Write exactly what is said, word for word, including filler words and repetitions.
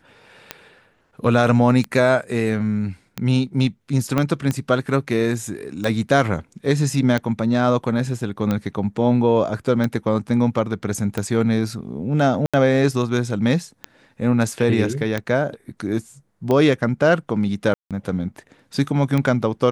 Hola, armónica. Em, mi, mi instrumento principal creo que es eh, la guitarra. Ese sí me ha acompañado, con ese es el con el que compongo. Actualmente cuando tengo un par de presentaciones, una, una vez, dos veces al mes, en unas ferias que Sí. hay acá, que es- voy a cantar con mi guitarra, netamente. Soy como que un cantautor